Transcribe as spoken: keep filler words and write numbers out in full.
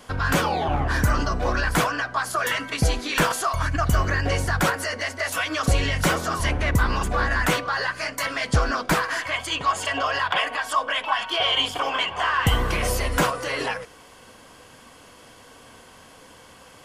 Rondo por la zona, paso lento y sigiloso. Noto grandes avances de este sueño silencioso. Sé que vamos para arriba, la gente me echó nota. Que sigo siendo la verga sobre cualquier instrumental. Que se note la...